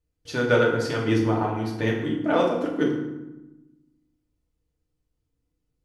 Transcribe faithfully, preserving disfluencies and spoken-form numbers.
rotina dela é assim, a mesma há muito tempo e pra ela tá tranquilo.